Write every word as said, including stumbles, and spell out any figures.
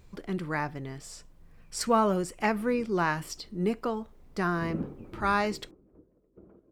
and ravenous, swallows every last nickel, dime, prized